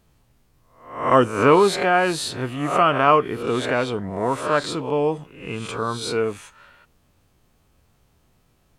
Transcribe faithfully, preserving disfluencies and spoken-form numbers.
Are those guys, have you found out if those guys are more flexible in terms of